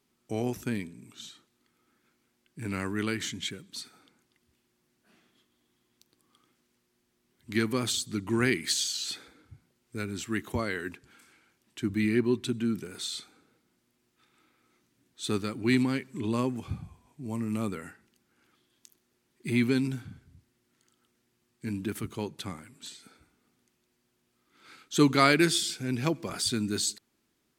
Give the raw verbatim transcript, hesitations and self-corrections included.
all things in our relationships. Give us the grace that is required to be able to do this, so that we might love one another even in difficult times. So guide us and help us in this